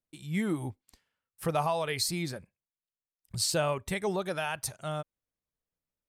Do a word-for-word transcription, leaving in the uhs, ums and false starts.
you for the holiday season. So take a look at that. Uh,